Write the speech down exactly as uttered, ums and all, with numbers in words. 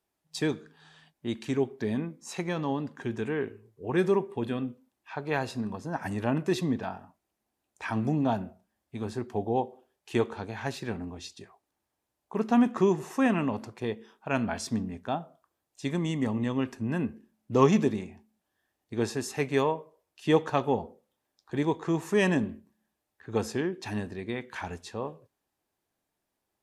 즉, 이 기록된 새겨놓은 글들을 오래도록 보존하게 하시는 것은 아니라는 뜻입니다. 당분간 이것을 보고 기억하게 하시려는 것이죠. 그렇다면 그 후에는 어떻게 하라는 말씀입니까? 지금 이 명령을 듣는 너희들이 이것을 새겨 기억하고, 그리고 그 후에는 그것을 자녀들에게 가르쳐